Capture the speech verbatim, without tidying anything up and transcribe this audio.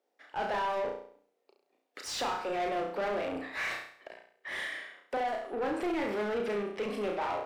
about, shocking, I know, growing. But one thing I've really been thinking about